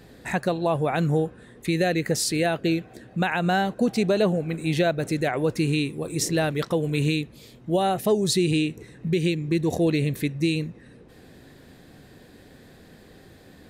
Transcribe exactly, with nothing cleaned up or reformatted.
حكى الله عنه في ذلك السياق مع ما كتب له من إجابة دعوته وإسلام قومه وفوزه بهم بدخولهم في الدين.